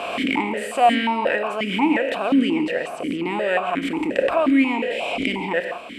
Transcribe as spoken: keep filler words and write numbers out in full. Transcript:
And so I was like, hey, I'm totally interested, you know, I'm halfway through the program, I'm going to have